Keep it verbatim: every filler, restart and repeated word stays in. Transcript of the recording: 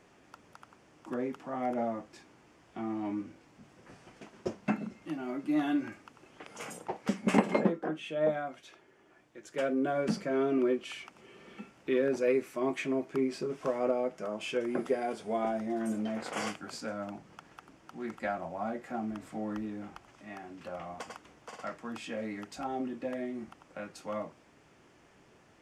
Great product. Um, you know, again, tapered shaft. It's got a nose cone, which is a functional piece of the product. I'll show you guys why here in the next week or so. We've got a lot coming for you, and uh, I appreciate your time today. That's what